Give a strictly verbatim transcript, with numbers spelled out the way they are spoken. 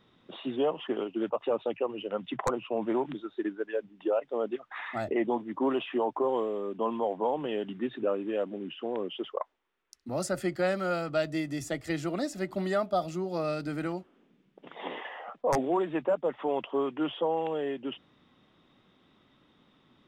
six heures, parce que je devais partir à cinq heures, mais j'avais un petit problème sur mon vélo, mais ça c'est les aléas du direct, on va dire. Ouais. Et donc du coup, là je suis encore euh, dans le Morvan, mais l'idée c'est d'arriver à Montluçon euh, ce soir. Bon, ça fait quand même euh, bah, des, des sacrées journées. Ça fait combien par jour euh, de vélo ? En gros, les étapes, elles font entre deux cents et deux cents.